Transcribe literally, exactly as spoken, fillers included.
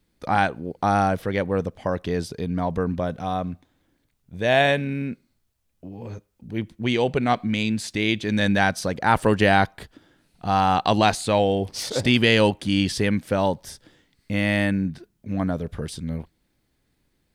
I I forget where the park is in Melbourne, but um, then we we open up main stage, and then that's like Afrojack, uh, Alesso, Steve Aoki, Sam Felt, and one other person.